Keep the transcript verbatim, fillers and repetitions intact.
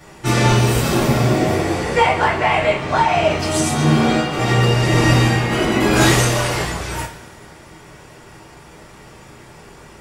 Save my baby, please!